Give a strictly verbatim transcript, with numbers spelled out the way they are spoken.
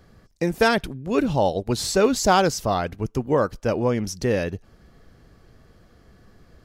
In fact, Woodhull was so satisfied with the work that Williams did